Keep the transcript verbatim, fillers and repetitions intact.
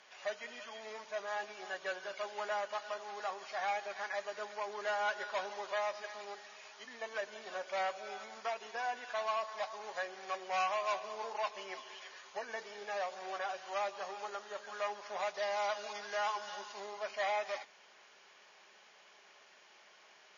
فاجلدوهم ثمانين جلدة ولا تقبلوا لهم شهادة أبدا وأولئك هم الفاسقون إلا الذين تابوا من بعد ذلك وأصلحوا فإن الله غفور رحيم. والذين يرمون أزواجهم ولم يكن لهم شهداء إلا أنفسهم فشهادة